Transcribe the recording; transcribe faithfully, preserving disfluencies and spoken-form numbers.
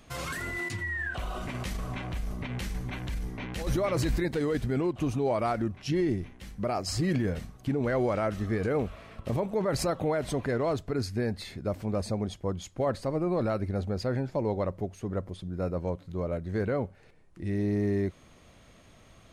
onze horas e trinta e oito minutos no horário de Brasília, que não é o horário de verão. Nós vamos conversar com o Edson Queiroz, presidente da Fundação Municipal de Esportes. Estava dando uma olhada aqui nas mensagens, a gente falou agora há pouco sobre a possibilidade da volta do horário de verão. E